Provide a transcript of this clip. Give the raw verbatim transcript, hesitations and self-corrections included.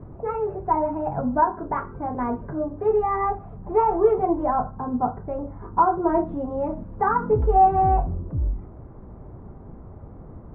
My name is Stella here and welcome back to a magical video. Today we're going to be unboxing Osmo Genius Starter Kit.